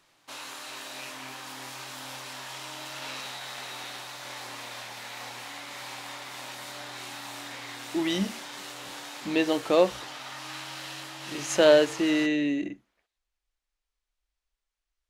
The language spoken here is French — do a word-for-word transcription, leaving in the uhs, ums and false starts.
Oui, mais encore. Et ça, c'est...